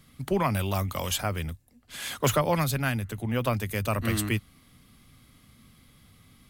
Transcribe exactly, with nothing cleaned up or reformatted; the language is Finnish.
punainen lanka olisi hävinnyt. Koska onhan se näin, että kun jotain tekee tarpeeksi mm. pitää,